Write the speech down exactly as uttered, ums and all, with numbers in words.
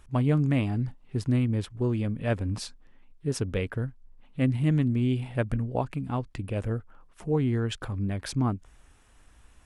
My young man, his name is William Evans, is a baker, and him and me have been walking out together four years come next month.